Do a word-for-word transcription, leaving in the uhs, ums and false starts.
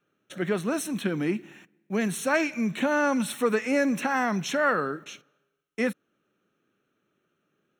Because listen to me, when Satan comes for the end time church, it's